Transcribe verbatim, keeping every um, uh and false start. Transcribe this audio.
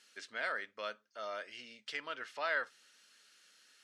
is married, but uh, he came under fire